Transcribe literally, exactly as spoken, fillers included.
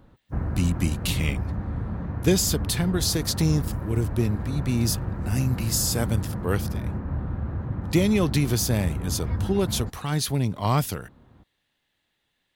B B King. This September sixteenth would have been B B's ninety-seventh birthday. Daniel Devassay is a Pulitzer Prize-winning author